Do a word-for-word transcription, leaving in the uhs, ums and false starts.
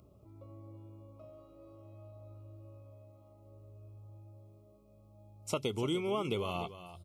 さてボリュームワンでは